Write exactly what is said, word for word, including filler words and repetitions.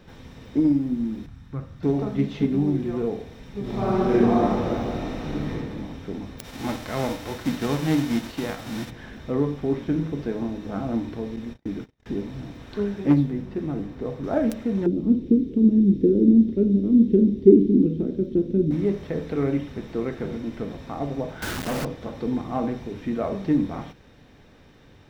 il quattordici luglio, insomma, mancavano pochi giorni ai dieci anni, allora forse mi potevano dare un po' di liquidazione. E invece mi ha detto, lei assolutamente, lei non prenderà un centesimo, sa che è stata lì, eccetera. L'ispettore che è venuto da Padova ha trattato male, così l'alto in basso.